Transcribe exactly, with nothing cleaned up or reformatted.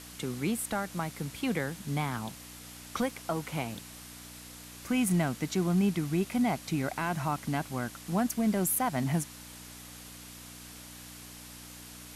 to restart my computer now. Click OK. Please note that you will need to reconnect to your ad hoc network once Windows seven has